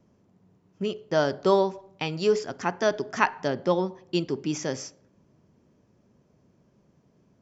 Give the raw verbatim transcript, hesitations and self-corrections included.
knead the dough and use a cutter to cut the dough into pieces